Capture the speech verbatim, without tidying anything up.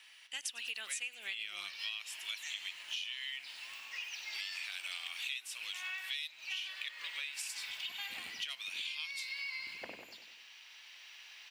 That's why he don't sailor anymore. When we uh, last left you in June, we had uh, Han Solo's Revenge get released, Jabba the Hutt,